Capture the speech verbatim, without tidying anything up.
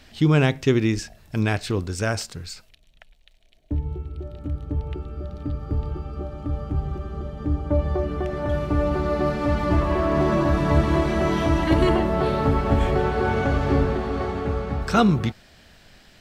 human activities, and natural disasters. Come be